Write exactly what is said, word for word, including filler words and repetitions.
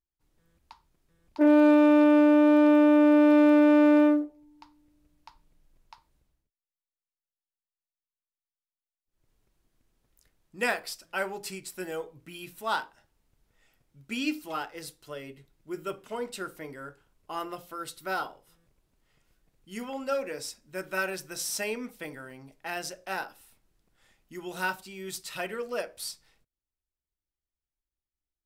Next, I will teach the note B flat. B flat is played with the pointer finger on the first valve. You will notice that that is the same fingering as F. You will have to use tighter lips